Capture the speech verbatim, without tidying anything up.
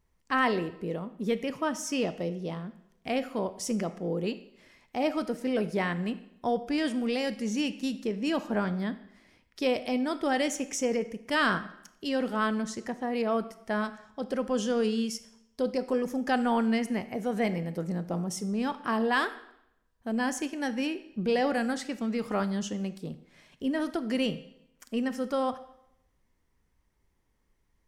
άλλη ήπειρο, γιατί έχω Ασία, παιδιά, έχω Σιγκαπούρη, έχω το φίλο Γιάννη, ο οποίος μου λέει ότι ζει εκεί και δύο χρόνια και ενώ του αρέσει εξαιρετικά η οργάνωση, η καθαριότητα, ο τρόπος ζωής, το ότι ακολουθούν κανόνες, ναι, εδώ δεν είναι το δυνατό μας σημείο, αλλά Θανάση έχει να δει μπλε ουρανό σχεδόν δύο χρόνια όσο είναι εκεί. Είναι αυτό το γκρι, είναι αυτό το